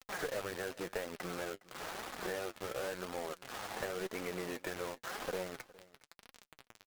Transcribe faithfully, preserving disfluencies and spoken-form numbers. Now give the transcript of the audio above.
Every healthy tank, milk, they also earn more. Everything you needed to know, rank.